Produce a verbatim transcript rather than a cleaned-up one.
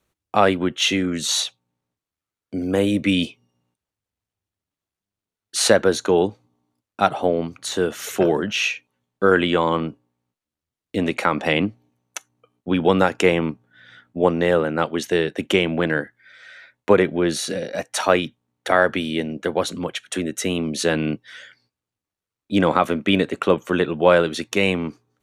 I would choose maybe Seba's goal at home to Forge early on in the campaign. We won that game one nil, and that was the, the game winner. But it was a, a tight derby, and there wasn't much between the teams. And, you know, having been at the club for a little while, it was a game